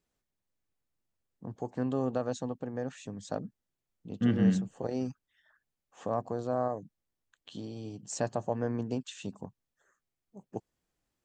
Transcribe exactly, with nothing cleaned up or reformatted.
Um pouquinho do, da versão do primeiro filme, sabe? De tudo isso Uhum. foi, foi uma coisa que, de certa forma, eu me identifico.